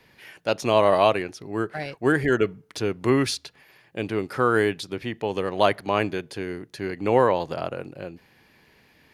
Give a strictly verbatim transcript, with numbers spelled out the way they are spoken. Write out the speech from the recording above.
That's not our audience. We're right. we're here to to boost and to encourage the people that are like-minded to to ignore all that and and